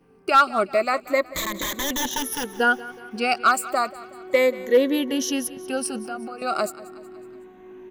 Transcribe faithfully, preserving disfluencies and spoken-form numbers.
त्या हॉटेलांतले पंजाबी डिशीज सुद्दां जे आसतात ते ग्रेवी डिशीज त्यो सुद्दां बऱ्यो आसतात.